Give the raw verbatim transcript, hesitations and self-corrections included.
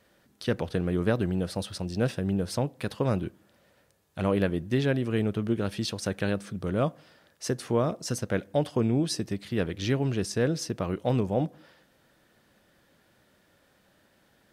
qui a porté le maillot vert de mille neuf cent soixante-dix-neuf à mille neuf cent quatre-vingt-deux. Alors il avait déjà livré une autobiographie sur sa carrière de footballeur. Cette fois, ça s'appelle « Entre nous », c'est écrit avec Jérôme Gessel, c'est paru en novembre.